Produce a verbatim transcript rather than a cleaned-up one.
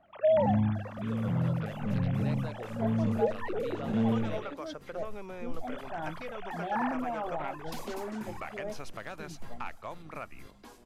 Una cosa, perdóneme una pregunta. Aquí era el vocal de Cabanya Corrales. Vacances pagades a Com Ràdio.